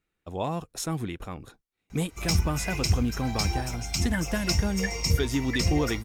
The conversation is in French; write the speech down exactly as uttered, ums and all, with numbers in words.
avoir sans vous les prendre. Mais quand vous pensez à votre premier compte bancaire, tu sais, dans le temps à l'école, là, vous faisiez vos dépôts avec